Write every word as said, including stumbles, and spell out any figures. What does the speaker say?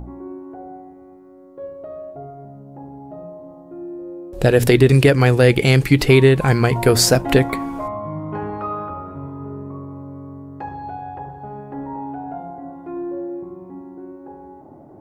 That if they didn't get my leg amputated, I might go septic.